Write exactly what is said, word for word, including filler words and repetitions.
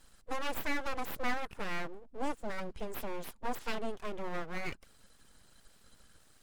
When I saw that a smaller crab with long pincers was hiding under a rock.